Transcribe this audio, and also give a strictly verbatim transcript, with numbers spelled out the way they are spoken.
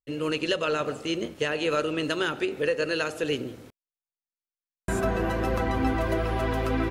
ඉන්න ඕනේ කියලා බලාපොරොත්තු වෙන්නේ. එයාගේ වරුමෙන් තමයි අපි වැඩ කරන ලාස්ට් වල ඉන්නේ.